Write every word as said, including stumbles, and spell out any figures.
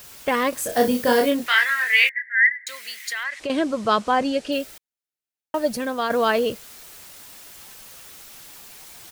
Tax अधिकारियुनि पारां red जो वीचार कंहिं बि वापारीअ खे विझण वारो आहे।